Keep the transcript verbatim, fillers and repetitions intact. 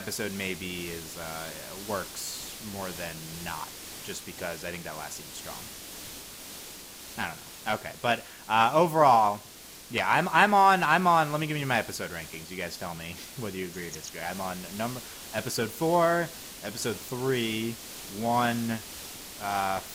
episode maybe is uh, works more than not, just because I think that last scene is strong. I don't know. Okay, but uh, overall, yeah, I'm I'm on I'm on. Let me give you my episode rankings. You guys tell me whether you agree or disagree. I'm on number episode four, episode three, one, uh,